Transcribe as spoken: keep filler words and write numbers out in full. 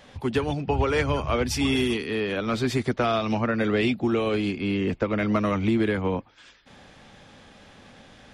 Escuchamos un poco lejos, a ver si, eh, no sé si es que está a lo mejor en el vehículo y, y está con el manos libres o...